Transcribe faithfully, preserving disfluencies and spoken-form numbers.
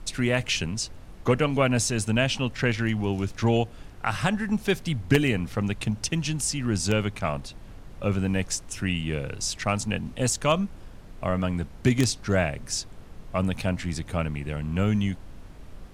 reactions, Godongwana says the National Treasury will withdraw one hundred fifty billion dollars from the contingency reserve account over the next three years. Transnet and Eskom are among the biggest drags on the country's economy. There are no new